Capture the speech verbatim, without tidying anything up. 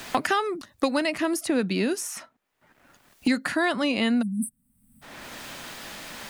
outcome. But when it comes to abuse, you're currently in the